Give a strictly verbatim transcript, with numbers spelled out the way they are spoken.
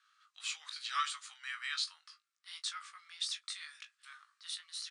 Of zorgt het juist ook voor meer weerstand? Nee, het zorgt voor meer structuur. Ja. Dus in de structuur